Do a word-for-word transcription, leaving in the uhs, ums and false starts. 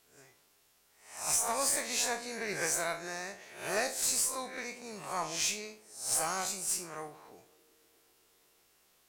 A stalo se, když nad tím byli bezradné, hned přistoupili k ním dva muži v zářícím rouchu.